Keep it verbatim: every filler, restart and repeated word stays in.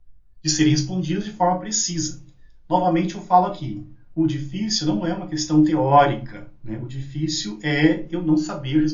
de serem respondidos de forma precisa. Novamente eu falo aqui, o difícil não é uma questão teórica, né? O difícil é eu não saber responder.